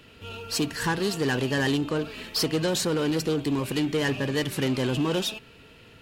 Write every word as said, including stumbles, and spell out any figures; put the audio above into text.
Sid Harris, de la Brigada Lincoln, se quedó solo en este último frente al perder frente a los moros